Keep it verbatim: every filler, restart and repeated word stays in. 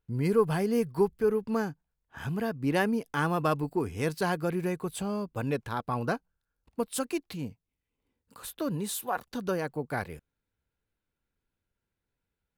मेरो भाइले गोप्य रूपमा हाम्रा बिरामी आमाबाबुको हेरचाह गरिरहेको छ भन्ने थाहा पाउँदा म चकित थिएँ। कस्तो निस्वार्थ दयाको कार्य!